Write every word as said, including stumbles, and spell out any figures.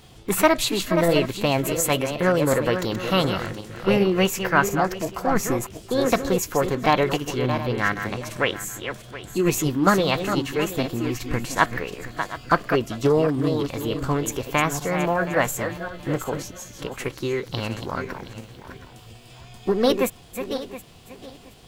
The setup should be familiar to fans of Sega's early motorbike game Hang-On, where you race across multiple courses, aiming to place fourth or better to continue moving on to the next race. You receive money after each race that you can use to purchase upgrades. Upgrades you'll need as the opponents get faster and more aggressive, and the courses get trickier and longer. What made this